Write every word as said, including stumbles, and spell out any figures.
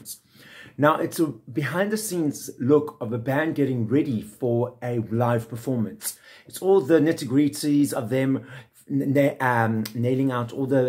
Now, it's a behind-the-scenes look of a band getting ready for a live performance. It's all the nitty-gritties of them um, nailing out all the